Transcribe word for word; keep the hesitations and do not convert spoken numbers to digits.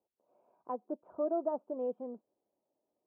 as the total destination